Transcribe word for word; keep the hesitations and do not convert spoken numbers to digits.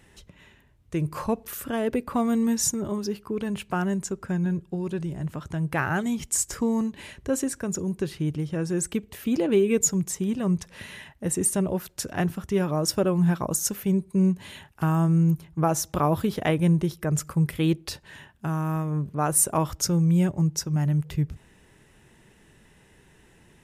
den Kopf frei bekommen müssen, um sich gut entspannen zu können, oder die einfach dann gar nichts tun. Das ist ganz unterschiedlich. Also es gibt viele Wege zum Ziel und es ist dann oft einfach die Herausforderung herauszufinden, ähm, was brauche ich eigentlich ganz konkret, äh, was auch zu mir und zu meinem Typ